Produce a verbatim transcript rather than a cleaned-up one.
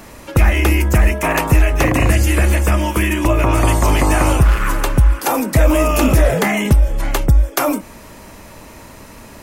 I'm coming to